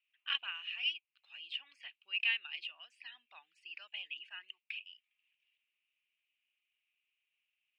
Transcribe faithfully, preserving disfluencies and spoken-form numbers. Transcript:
阿爸喺葵涌石貝街買咗三磅士多啤梨返屋企。